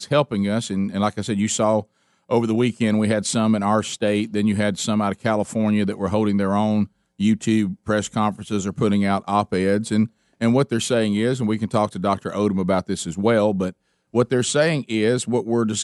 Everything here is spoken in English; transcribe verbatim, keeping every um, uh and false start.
helping us. And, and like I said, you saw over the weekend we had some in our state. Then you had some out of California that were holding their own YouTube press conferences or putting out op-eds. And, and what they're saying is, and we can talk to Doctor Odom about this as well, but what they're saying is what we're